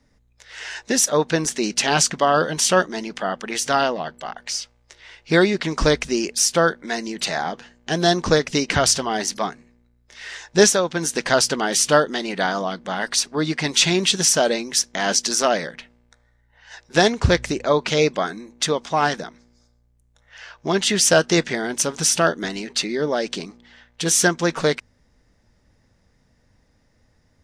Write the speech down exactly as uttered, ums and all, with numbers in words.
This opens the Taskbar and Start Menu Properties dialog box. Here you can click the Start Menu tab and then click the Customize button. This opens the Customize Start Menu dialog box where you can change the settings as desired. Then click the OK button to apply them. Once you set the appearance of the Start menu to your liking, just simply click